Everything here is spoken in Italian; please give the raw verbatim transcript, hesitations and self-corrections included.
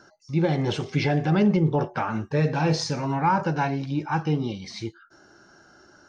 Divenne sufficientemente importante da essere onorata dagli Ateniesi.